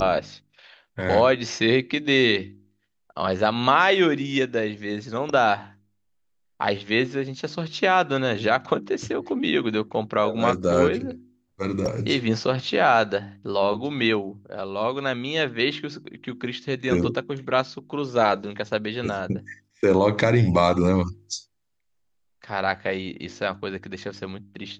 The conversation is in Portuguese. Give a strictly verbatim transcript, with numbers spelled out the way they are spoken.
fácil. É. Pode ser que dê, mas a maioria das vezes não dá. Às vezes a gente é sorteado, né? Já aconteceu comigo de eu comprar É alguma verdade, coisa e verdade. vir sorteada. Logo o meu. É logo na minha vez que o, que o Cristo Redentor tá com os braços cruzados, não quer saber de nada. Você é logo carimbado, né, mano? Caraca, aí isso é uma coisa que deixa você muito triste,